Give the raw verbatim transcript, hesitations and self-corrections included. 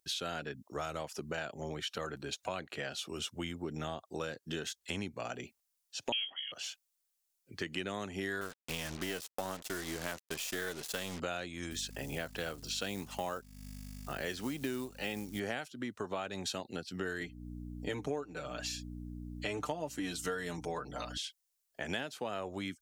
decided right off the bat when we started this podcast was we would not let just anybody sponsor us. To get on here and be a sponsor, you have to share the same values and you have to have the same heart uh, as we do, and you have to be providing something that's very important to us. And coffee is very important to us. And that's why we've